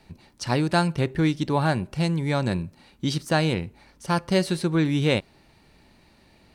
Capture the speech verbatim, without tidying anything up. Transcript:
자유당 대표이기도 한 텐 위원은 이십사일 사퇴 수습을 위해